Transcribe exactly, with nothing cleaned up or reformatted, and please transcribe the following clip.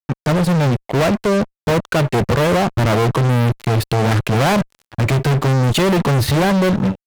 Estamos en el cuarto podcast de prueba para ver cómo que esto va a quedar. Aquí estoy con Michelle y con Ciander.